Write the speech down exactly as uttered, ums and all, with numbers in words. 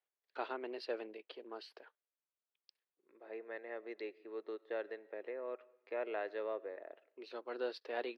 कहाँ? मैंने सेवन देखी है, मस्त है भाई। मैंने अभी देखी वो दो चार दिन पहले और क्या लाजवाब है यार, जबरदस्त है यार।